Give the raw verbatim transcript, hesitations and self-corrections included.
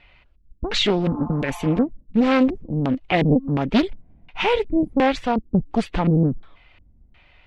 Başyolun arasında mühendis olan Erdoğan Adil her gün saat dokuz tamamı